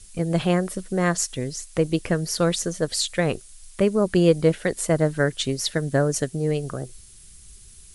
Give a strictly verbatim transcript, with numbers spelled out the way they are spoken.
In the hands of masters, they become sources of strength. They will be a different set of virtues from those of New England.